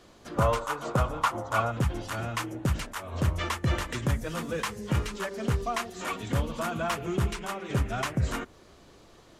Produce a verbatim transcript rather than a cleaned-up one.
Bosses coming from time to time. Uh-huh. He's making a list, checking the files. He's gonna find out who's naughty and nice.